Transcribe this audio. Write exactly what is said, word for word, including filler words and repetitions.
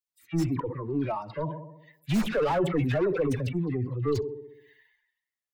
fisico prolungato, visto l'alto livello qualitativo dei prodotti.